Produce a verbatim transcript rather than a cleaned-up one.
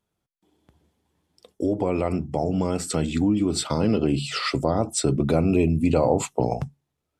Oberlandbaumeister Julius Heinrich Schwarze begann den Wiederaufbau.